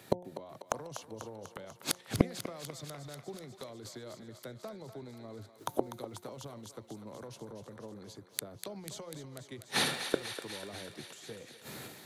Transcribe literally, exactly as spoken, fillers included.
kuvaa Rosvo Roopea. Miespääosassa nähdään kuninkaallisia, nimittäin tango-kuninkaalista osaamista, kun Rosvo Roopen roolin esittää Tommi Soidinmäki. Tervetuloa lähetykseen.